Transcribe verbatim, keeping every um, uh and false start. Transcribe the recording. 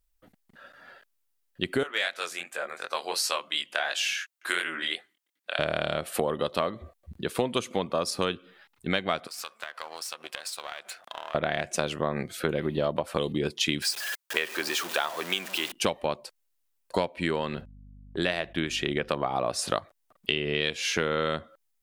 Ugye körbejárt az internetet a hosszabbítás körüli e, forgatag. Ugye fontos pont az, hogy megváltoztatták a hosszabbítás szabályt a rájátszásban, főleg ugye a Buffalo Bills Chiefs mérkőzés után, hogy mindkét csapat kapjon lehetőséget a válaszra. És